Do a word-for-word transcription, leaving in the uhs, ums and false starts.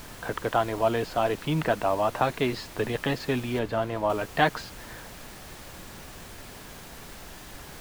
کھٹکھٹانے والے صارفین کا دعویٰ تھا کہ اس طریقے سے لیا جانے والا ٹیکس